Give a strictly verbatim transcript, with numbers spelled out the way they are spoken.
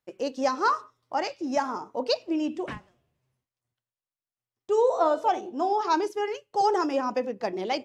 एक यहाँ और एक यहाँ. Okay, we need to add to, sorry no hemisphere नहीं, कोन हमें यहाँ पे फिट करने. लाइक